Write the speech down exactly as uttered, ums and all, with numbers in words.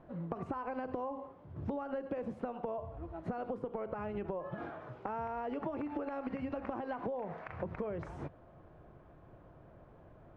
Bagsakan na to, two hundred pesos lang po. Sana po supportahan niyo po. Ah, uh, yung pong hit po namin dyan, yung nagmahal ako, of course.